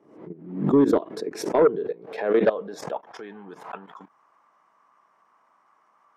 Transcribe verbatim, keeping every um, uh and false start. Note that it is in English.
Guizot expounded and carried out this doctrine with uncompromising